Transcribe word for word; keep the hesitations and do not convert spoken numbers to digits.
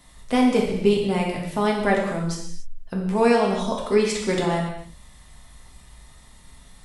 Then dip in beaten egg and fine breadcrumbs, and broil on a hot greased gridiron.